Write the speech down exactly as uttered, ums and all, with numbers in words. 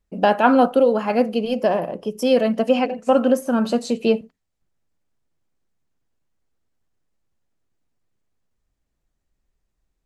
بقت عاملة طرق وحاجات جديدة كتير. انت في حاجات برضو لسه ما مشيتش فيها.